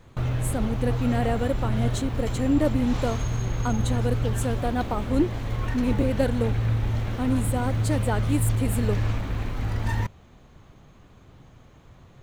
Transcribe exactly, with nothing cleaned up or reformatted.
समुद्रकिनाऱ्यावर पाण्याची प्रचंड भिंत आमच्यावर कोसळताना पाहून मी बेदरलो आणि जागच्या जागीच थिजलो.